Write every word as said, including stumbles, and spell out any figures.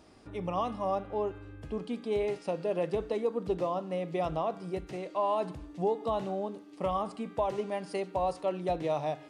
इमरान खान और तुर्की के सदर रजब तैयब एर्दोगान ने बयानात दिए थे। आज वो कानून फ्रांस की पार्लियामेंट से पास कर लिया गया है।